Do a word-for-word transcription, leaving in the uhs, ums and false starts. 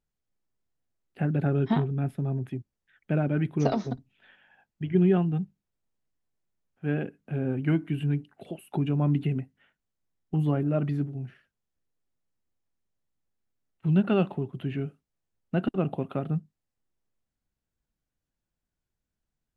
Gel beraber Ha, kuralım. Ben sana anlatayım. Beraber bir tamam. kuralım. Bir gün uyandın ve e, gökyüzüne koskocaman bir gemi. Uzaylılar bizi bulmuş. Bu ne kadar korkutucu. Ne kadar korkardın?